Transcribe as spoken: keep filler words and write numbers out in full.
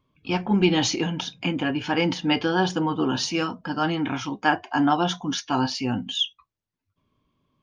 Hi ha combinacions entre diferents mètodes de modulació que donin resultat a noves constel·lacions.